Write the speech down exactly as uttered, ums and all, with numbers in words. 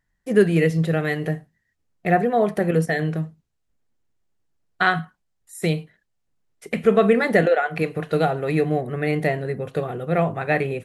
Ti devo dire, sinceramente, è la prima volta che lo sento. Ah, sì. E probabilmente allora anche in Portogallo, io mo non me ne intendo di Portogallo, però magari